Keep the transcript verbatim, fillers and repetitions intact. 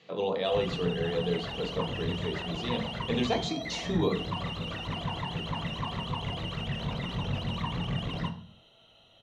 That little alley sort of area, there's a place called the Graveface Museum. And there's actually two of them.